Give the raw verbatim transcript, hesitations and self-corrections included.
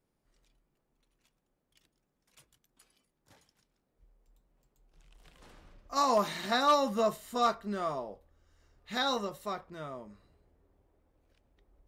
Oh, hell the fuck no. Hell the fuck no.